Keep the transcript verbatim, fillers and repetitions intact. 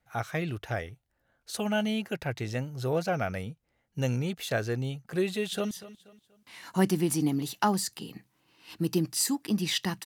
आखाइ-लुथाय, सनानि गोथारथिजों ज' जानानै नोंनि फिसाजोनि graduation... Heute will sie nämlich ausgehen. Mit dem Zug in die Stadt